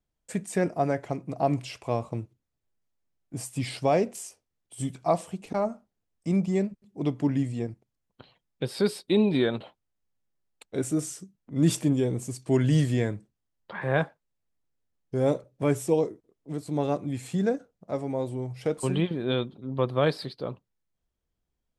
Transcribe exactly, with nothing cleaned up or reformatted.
offiziell anerkannten Amtssprachen? Ist die Schweiz, Südafrika, Indien oder Bolivien? Es ist Indien. Es ist nicht Indien, es ist Bolivien. Hä? Ja, weißt du, willst du mal raten, wie viele? Einfach mal so schätzen. Bolivien, äh, was weiß ich dann?